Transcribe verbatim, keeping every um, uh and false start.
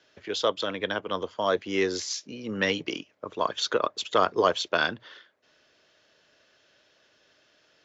if your sub's only going to have another five years, maybe, of life lifespan.